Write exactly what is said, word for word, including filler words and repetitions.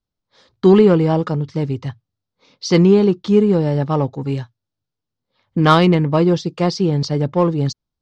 Tuli oli alkanut levitä. Se nieli kirjoja ja valokuvia. Nainen vajosi käsiensä ja polviensa